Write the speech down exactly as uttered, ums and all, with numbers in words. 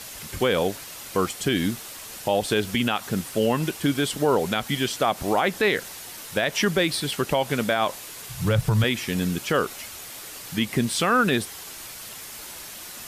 twelve, verse two, Paul says, be not conformed to this world. Now, if you just stop right there, that's your basis for talking about reformation in the church. The concern is